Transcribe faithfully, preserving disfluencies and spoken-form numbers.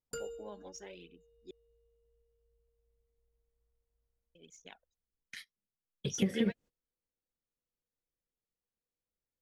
Tampoco vamos a ir. Iniciamos. Es que simplemente